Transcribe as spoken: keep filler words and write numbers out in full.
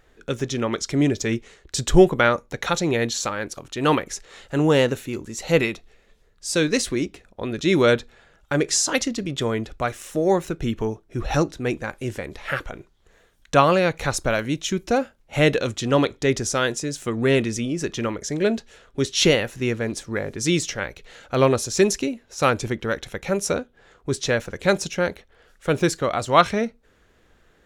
of the genomics community to talk about the cutting-edge science of genomics and where the field is headed. So this week, on the G Word, I'm excited to be joined by four of the people who helped make that event happen. Dalia Kasperavičiūtė, Head of Genomic Data Sciences for Rare Disease at Genomics England, was chair for the event's Rare Disease track. Alona Sosinski, Scientific Director for Cancer, was chair for the Cancer track. Francisco Azuaje,